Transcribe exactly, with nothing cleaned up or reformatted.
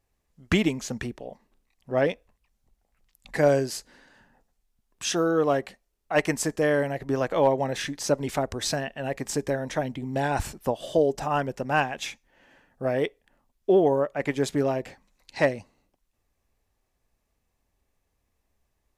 beating some people, right? Because sure, like I can sit there and I could be like, oh, I want to shoot seventy-five percent, and I could sit there and try and do math the whole time at the match, right? Or I could just be like, hey,